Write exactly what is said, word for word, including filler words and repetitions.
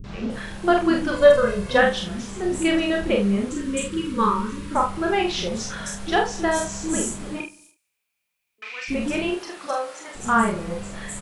but with delivering judgments and giving opinions and making laws and proclamations, just as sleep was beginning to close his eyelids,